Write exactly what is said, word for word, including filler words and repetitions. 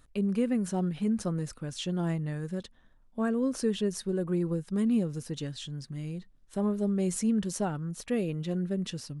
In giving some hints on this question, I know that, while all socialists will agree with many of the suggestions made, some of them may seem to some strange and venturesome.